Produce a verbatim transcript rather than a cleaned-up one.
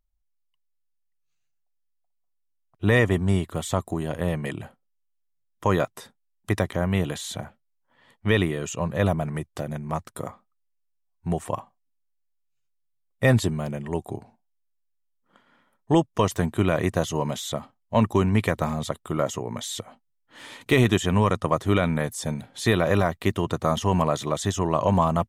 Leevi, Miika, Saku ja Emil. Pojat, pitäkää mielessä. Veljeys on elämänmittainen matka. Mufa. Ensimmäinen luku. Luppoisten kylä Itä-Suomessa on kuin mikä tahansa kylä Suomessa. Kehitys ja nuoret ovat hylänneet sen, siellä elää kituutetaan suomalaisella sisulla omaa